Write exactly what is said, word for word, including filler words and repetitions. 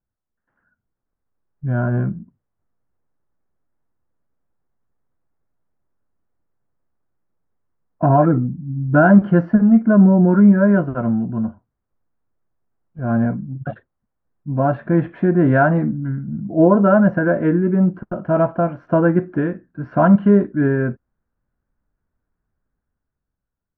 Yani abi ben kesinlikle Mo- Mourinho'ya yazarım bunu. Yani başka hiçbir şey değil. Yani m, orada mesela elli bin ta- taraftar stada gitti. Sanki e,